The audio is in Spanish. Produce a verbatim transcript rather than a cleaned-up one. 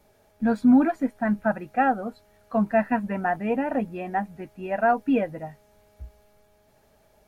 Los muros están fabricados con cajas de madera rellenas de tierra o piedra.